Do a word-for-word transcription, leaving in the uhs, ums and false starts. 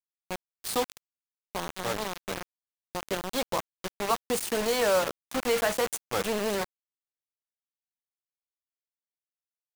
sauf enfin, ouais. quoi, de pouvoir questionner euh, toutes les facettes ouais. d'une vision.